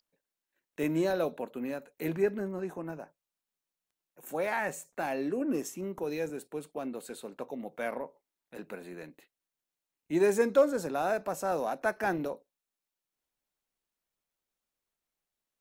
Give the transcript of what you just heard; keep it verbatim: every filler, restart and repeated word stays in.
tenía la oportunidad. El viernes no dijo nada. Fue hasta el lunes, cinco días después, cuando se soltó como perro el presidente. Y desde entonces se la ha pasado atacando